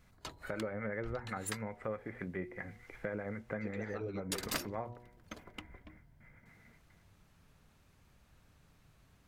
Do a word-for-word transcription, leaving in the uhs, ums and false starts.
خلوا ايام الاجازه ده احنا عايزين نقعد سوا فيه في البيت، يعني كفايه الايام التانية دي لما بنشوفش بعض.